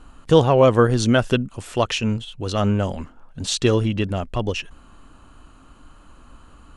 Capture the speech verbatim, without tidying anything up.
Still, however, his method of fluxions was unknown, and still he did not publish it.